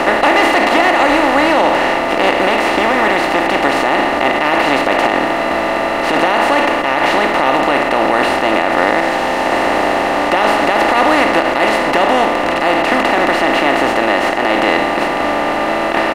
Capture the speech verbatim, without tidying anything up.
I missed again. Are you real? It makes healing reduce fifty percent and accuracy by ten. So that's like actually probably like the worst thing ever. That's that's probably the, I just double. I had two ten percent chances to miss, and I did.